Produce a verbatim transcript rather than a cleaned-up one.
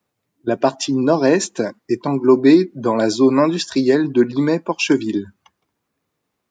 La partie nord-est est englobée dans la zone industrielle de Limay-Porcheville.